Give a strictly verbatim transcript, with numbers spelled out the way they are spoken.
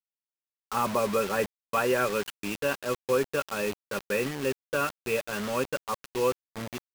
Aber bereits zwei Jahre später erfolgte als Tabellenletzter der erneute Absturz in die